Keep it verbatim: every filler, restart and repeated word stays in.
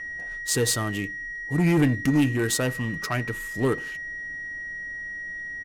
says Sanji. What are you even doing here aside from trying to flirt?